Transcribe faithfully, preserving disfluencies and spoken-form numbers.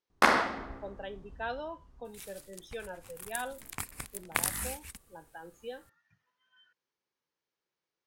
Contraindicado con hipertensión arterial, embarazo, lactancia.